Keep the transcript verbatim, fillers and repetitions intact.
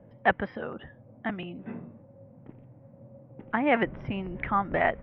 episode. I mean, I haven't seen combat